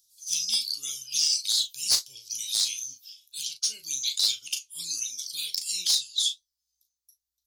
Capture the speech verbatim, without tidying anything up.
The Negro League's Baseball Museum had a traveling exhibit honoring the Black Aces.